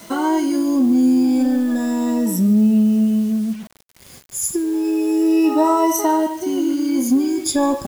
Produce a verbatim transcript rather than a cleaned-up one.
Ayumi lazmi, snívaj sa ty z ničok